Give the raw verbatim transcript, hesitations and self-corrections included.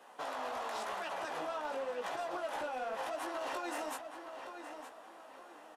Espetacular! Dois